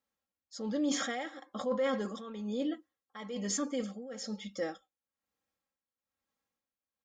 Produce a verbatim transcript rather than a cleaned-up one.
Son demi-frère, Robert de Grandmesnil, abbé de Saint-Évroult, est son tuteur.